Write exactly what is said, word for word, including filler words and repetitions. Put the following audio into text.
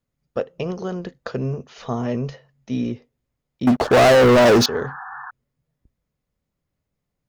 But England couldn't find the equaliser.